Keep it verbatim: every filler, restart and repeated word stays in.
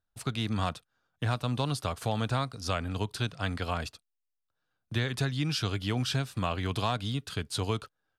aufgegeben hat. Er hat am Donnerstagvormittag seinen Rücktritt eingereicht. Der italienische Regierungschef Mario Draghi tritt zurück.